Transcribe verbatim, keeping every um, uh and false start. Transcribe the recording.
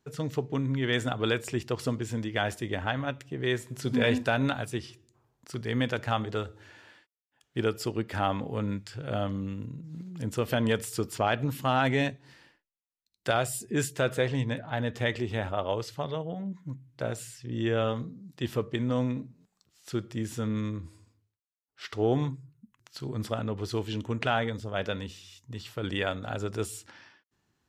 verbunden gewesen, aber letztlich doch so ein bisschen die geistige Heimat gewesen, zu der mhm. ich dann, als ich zu Demeter kam, wieder, wieder zurückkam. Und ähm, insofern jetzt zur zweiten Frage. Das ist tatsächlich eine, eine tägliche Herausforderung, dass wir die Verbindung zu diesem Strom, zu unserer anthroposophischen Grundlage und so weiter nicht, nicht verlieren. Also das